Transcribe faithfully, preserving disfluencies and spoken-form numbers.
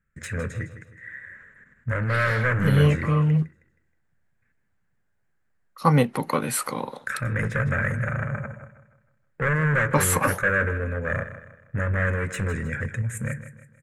いち文字。名前がに文字。えー、亀とかですか？亀じゃないな。音楽に関わるものが名前のいち文字に入ってますね。